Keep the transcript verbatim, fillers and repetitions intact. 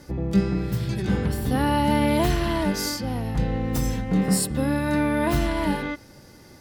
And on a thigh I sat with a spur